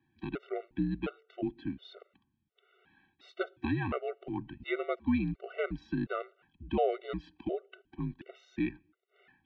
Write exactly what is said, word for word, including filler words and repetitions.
från Bibel tvåtusen. Stötta gärna vår podd genom att gå in på hemsidan dagenspodd punkt se.